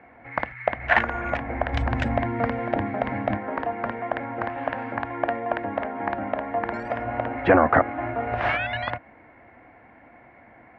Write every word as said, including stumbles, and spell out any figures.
General Car-